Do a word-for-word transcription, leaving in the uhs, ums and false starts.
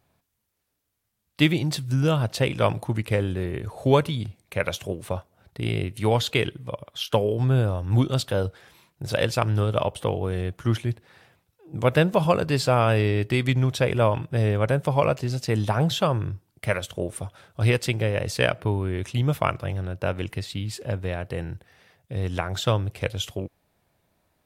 Det vi indtil videre har talt om, kunne vi kalde hurtige katastrofer. Det er et jordskælv og storme og mudderskred. Altså alt sammen noget, der opstår øh, pludseligt. Hvordan forholder det sig, øh, det vi nu taler om, øh, hvordan forholder det sig til langsomme katastrofer? Og her tænker jeg især på øh, klimaforandringerne, der vel kan siges at være den øh, langsomme katastrofe.